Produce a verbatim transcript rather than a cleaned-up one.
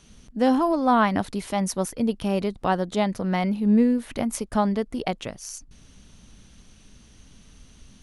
The whole line of defense was indicated by the gentlemen who moved and seconded the address.